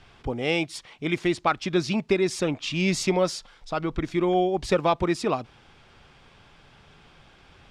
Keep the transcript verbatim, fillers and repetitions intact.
oponentes, ele fez partidas interessantíssimas, sabe? Eu prefiro observar por esse lado.